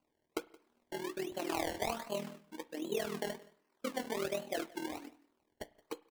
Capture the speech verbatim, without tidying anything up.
Un sistema de bajos, descendientes, que se favorece al final.